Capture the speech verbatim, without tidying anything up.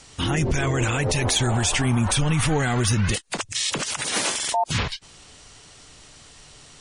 High-powered, high-tech server streaming twenty-four hours a day.